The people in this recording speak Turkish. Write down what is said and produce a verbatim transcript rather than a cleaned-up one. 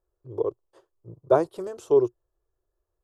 Bu arada. Ben kimim soru